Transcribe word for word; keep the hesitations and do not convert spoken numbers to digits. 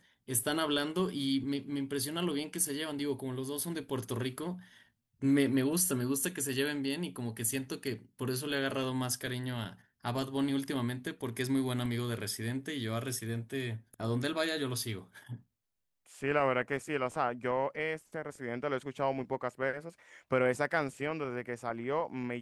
están hablando y me, me impresiona lo bien que se llevan. Digo, como los dos son de Puerto Rico, me, me gusta, me gusta que se lleven bien y como que siento que por eso le he agarrado más cariño a, a Bad Bunny últimamente, porque es muy buen amigo de Residente y yo a Residente, a donde él vaya, yo lo sigo. Sí, la verdad que sí, o sea, yo este Residente lo he escuchado muy pocas veces, pero esa canción desde que salió me